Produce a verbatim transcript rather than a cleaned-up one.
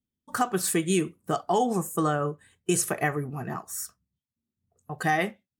cup is for you. The overflow is for everyone else. Okay?